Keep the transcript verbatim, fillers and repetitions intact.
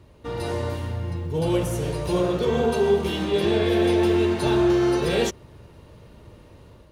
Voice